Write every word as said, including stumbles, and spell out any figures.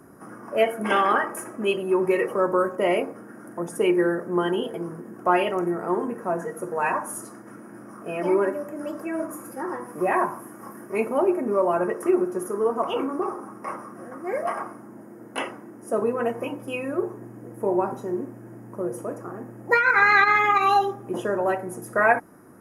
If not, maybe you'll get it for a birthday or save your money and buy it on your own because it's a blast. And, and we want you can make your own stuff. Yeah. And Chloe can do a lot of it too with just a little help yeah. from her mom. Mm-hmm. So we want to thank you for watching Chloe's Toy Time. Bye! Be sure to like and subscribe.